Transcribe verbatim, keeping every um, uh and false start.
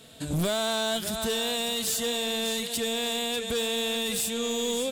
وقتشه که بشو